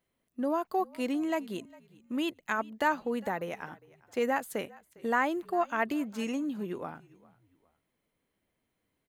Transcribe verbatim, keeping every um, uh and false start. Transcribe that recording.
ᱱᱚᱶᱟ ᱠᱚ ᱠᱤᱨᱤᱧ ᱞᱟᱹᱜᱤᱫ ᱢᱤᱫ ᱟᱯᱫᱟ ᱦᱩᱭ ᱫᱟᱲᱮᱭᱟᱜᱼᱟ ᱪᱮᱫᱟᱜ ᱥᱮ ᱞᱟᱭᱤᱱ ᱠᱚ ᱟᱹᱰᱤ ᱡᱤᱞᱤᱧ ᱦᱩᱭᱩᱜᱼᱟ ᱾